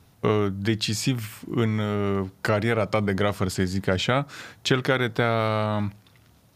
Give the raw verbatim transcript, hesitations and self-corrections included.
decisiv în cariera ta de grafer, să zic așa, cel care te-a